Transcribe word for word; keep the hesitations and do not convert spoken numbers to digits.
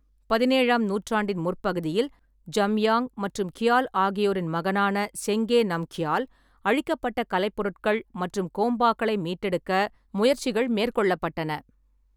பதினேழாம் நூற்றாண்டின் முற்பகுதியில் ஜம்யாங் மற்றும் கியால் ஆகியோரின் மகனான செங்கே நாம்க்யால் அழிக்கப்பட்ட கலைப்பொருட்கள் மற்றும் கோம்பாக்களை மீட்டெடுக்க முயற்சிகள் மேற்கொள்ளப்பட்டன.